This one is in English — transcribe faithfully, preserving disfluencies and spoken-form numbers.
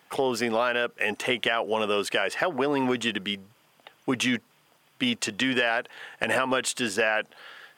closing lineup and take out one of those guys? How willing would you to be would you be to do that, and how much does that